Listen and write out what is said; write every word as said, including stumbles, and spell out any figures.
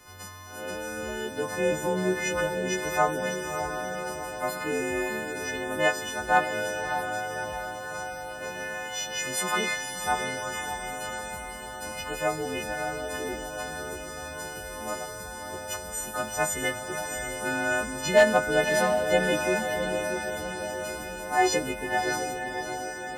Dilemme pour la question, c'est le métier. Ah, j'aime les